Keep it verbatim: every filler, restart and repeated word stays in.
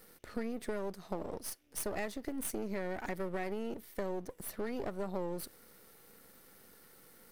pre-drilled holes. So as you can see here, I've already filled three of the holes